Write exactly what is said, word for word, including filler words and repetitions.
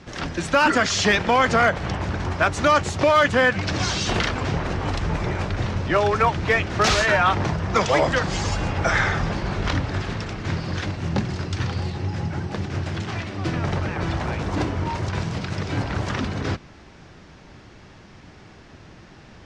Is that a shit mortar? That's not sporting! You'll not get through here. The winter.